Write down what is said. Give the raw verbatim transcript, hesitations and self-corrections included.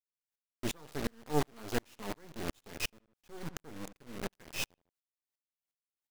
resulting in an organizational radio station to improve communication.